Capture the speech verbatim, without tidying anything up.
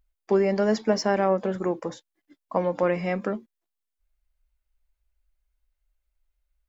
pudiendo desplazar a otros grupos, como por ejemplo